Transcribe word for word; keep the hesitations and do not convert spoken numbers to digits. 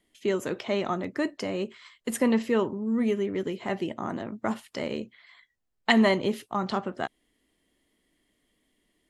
feels okay on a good day, it's going to feel really, really heavy on a rough day. And then if on top of that,